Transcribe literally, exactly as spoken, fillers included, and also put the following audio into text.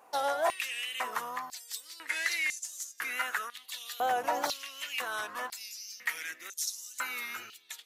तुम गरीबों के गम